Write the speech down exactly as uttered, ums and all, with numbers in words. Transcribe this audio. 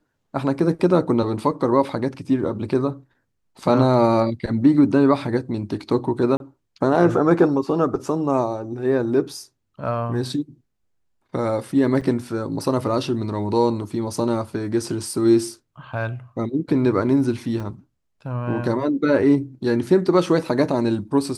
احنا كده كده كنا بنفكر بقى في حاجات كتير قبل كده. فانا اه. كان بيجي قدامي بقى حاجات من تيك توك وكده. فانا عارف اه. اماكن مصانع بتصنع اللي هي اللبس. اه. ماشي. ففي اماكن في مصانع في العاشر من رمضان، وفي مصانع في جسر السويس. حلو. فممكن نبقى ننزل فيها. تمام. وكمان بقى ايه، يعني فهمت بقى شوية حاجات عن البروسيس